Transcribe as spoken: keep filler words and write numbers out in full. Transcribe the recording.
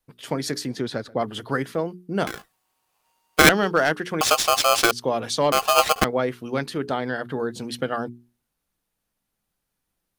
twenty sixteen Suicide Squad was a great film? No. But I remember after twenty sixteen Suicide Squad, I saw it with my wife. We went to a diner afterwards, and we spent our